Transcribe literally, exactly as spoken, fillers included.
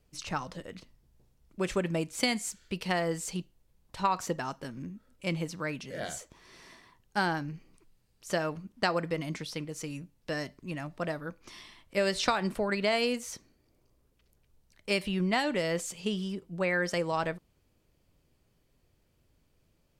childhood, which would have made sense because he talks about them in his rages. Yeah. Um, so that would have been interesting to see, but you know, whatever. It was shot in forty days. If you notice, he wears a lot of